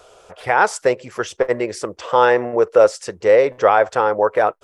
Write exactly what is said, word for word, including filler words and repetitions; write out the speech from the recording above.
Cass, thank you for spending some time with us today. Drive Time Workout